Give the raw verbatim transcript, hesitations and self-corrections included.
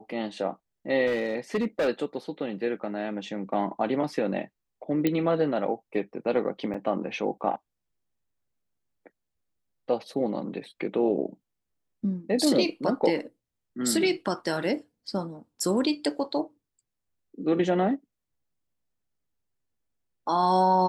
険者。えー、スリッパでちょっと外に出るか悩む瞬間ありますよね。コンビニまでなら OK って誰が決めたんでしょうか。だそうなんですけど、うん、えでもスリッパって、うん、スリッパってあれその草履ってこと？草履じゃない？あ